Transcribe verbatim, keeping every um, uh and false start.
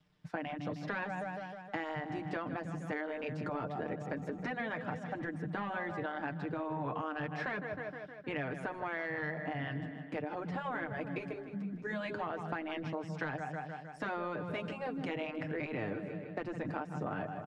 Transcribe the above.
financial stress, and you don't necessarily need to go out to that expensive dinner that costs hundreds of dollars. You don't have to go on a trip, you know, somewhere and get a hotel room. Like, it can really cause financial stress. So thinking of getting creative, that doesn't cost a lot.